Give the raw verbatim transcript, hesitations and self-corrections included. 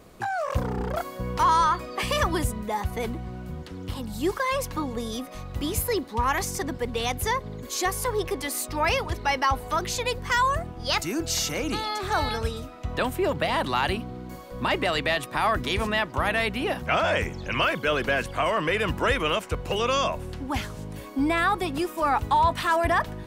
Aw, it was nothing. Can you guys believe Beastly brought us to the Bonanza just so he could destroy it with my malfunctioning power? Yep. Dude, shady. Totally. Don't feel bad, Lottie. My Belly Badge power gave him that bright idea. Aye, and my Belly Badge power made him brave enough to pull it off. Well, now that you four are all powered up,